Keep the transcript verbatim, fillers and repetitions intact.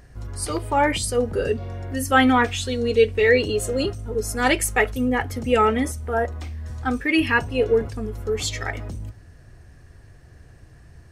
So far, so good. This vinyl actually weeded very easily. I was not expecting that, to be honest, but I'm pretty happy it worked on the first try.